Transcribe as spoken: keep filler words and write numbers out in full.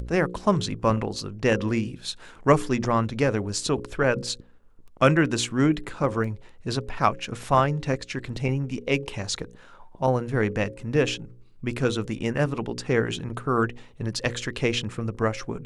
They are clumsy bundles of dead leaves, roughly drawn together with silk threads. Under this rude covering is a pouch of fine texture containing the egg casket, all in very bad condition, because of the inevitable tears incurred in its extrication from the brushwood.